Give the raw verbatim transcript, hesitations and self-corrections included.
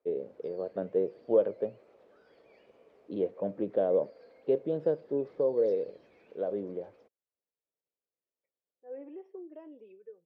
eh, es bastante fuerte y es complicado. ¿Qué piensas tú sobre la Biblia? La Biblia es un gran libro.